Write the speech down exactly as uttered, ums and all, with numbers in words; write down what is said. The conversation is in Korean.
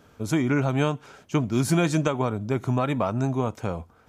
그래서 일을 하면 좀 느슨해진다고 하는데 그 말이 맞는 것 같아요.